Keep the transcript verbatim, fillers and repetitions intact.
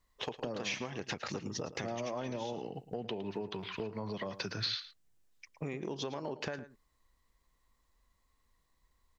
Toplu tamam. taşımayla takılır mı zaten? Ha, aynen o, o da olur, o da olur. Oradan da rahat edersin. E, o zaman otel